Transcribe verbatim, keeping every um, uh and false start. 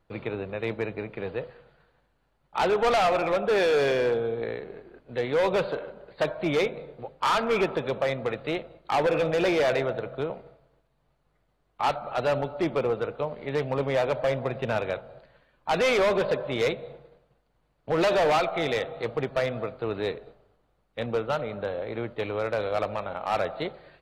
இருக்கிறது, நிறைய பேருக்கு இருக்கிறது. அதுபோல அவர்கள் வந்து இந்த யோக சக்தியை ஆன்மீகத்துக்கு பயன்படுத்தி அவர்கள் நிலையை அடைவதற்கும் அதை முக்தி பெறுவதற்கும் இதை முழுமையாக பயன்படுத்தினார்கள். அதே யோக சக்தியை உலக வாழ்க்கையிலே எப்படி பயன்படுத்துவது என்பதுதான் இந்த இருபத்தி ஏழு வருட காலமான ஆராய்ச்சி.